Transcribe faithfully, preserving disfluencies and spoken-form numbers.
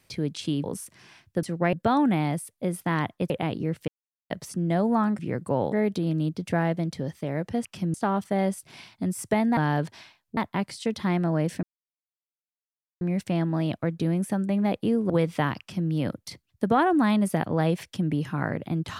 to achieve goals. The right bonus is that it's at your fingertips. No longer your goal. Do you need to drive into a therapist's office and spend that love, that extra time away from your family or doing something that you love with that commute? The bottom line is that life can be hard, and